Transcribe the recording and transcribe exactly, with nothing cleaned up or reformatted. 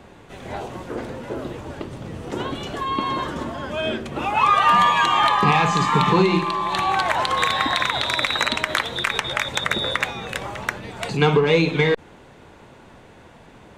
Pass is complete to number eight, Mary.